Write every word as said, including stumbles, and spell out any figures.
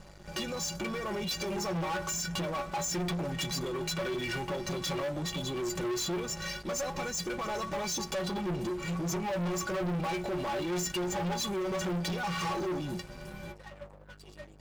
E nós primeiramente temos a Max, que ela aceita o convite dos garotos para ir junto ao tradicional almoço de zoeiras e travessuras, mas ela parece preparada para assustar todo mundo, usando uma máscara do Michael Myers, que é o famoso vilão da franquia Halloween.